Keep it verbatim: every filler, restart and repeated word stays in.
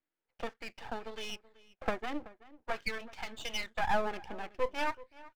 just be totally present, like your intention is that I want to connect with you,